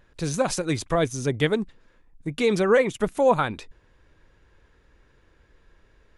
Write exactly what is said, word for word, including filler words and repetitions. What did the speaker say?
'Tis thus that these prizes are given. The game's arranged beforehand.